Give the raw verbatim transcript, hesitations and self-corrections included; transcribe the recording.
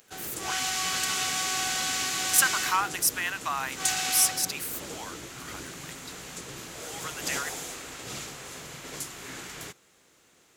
December cotton expanded by two sixty-four per hundredweight over the dairy.